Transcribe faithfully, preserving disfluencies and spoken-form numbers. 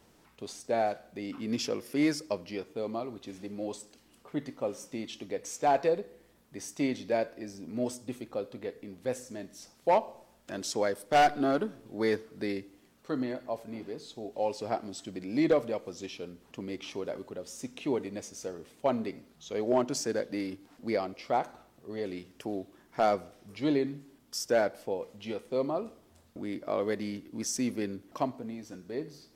to start the initial phase of geothermal, which is the most critical stage to get started, the stage that is most difficult to get investments for. And so I've partnered with the Premier of Nevis, who also happens to be the leader of the opposition, to make sure that we could have secured the necessary funding. So I want to say that the, we are on track, really, to have drilling start for geothermal. We are already receiving companies and bids.